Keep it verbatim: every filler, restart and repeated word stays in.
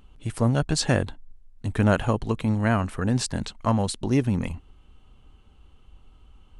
He flung up his head and could not help looking round for an instant, almost believing me.